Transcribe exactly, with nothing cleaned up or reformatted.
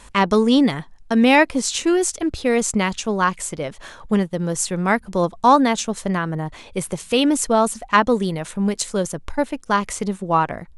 Abilena, America's truest and purest natural laxative, one of the most remarkable of all natural phenomena, is the famous wells of Abilena, from which flows a perfect laxative water.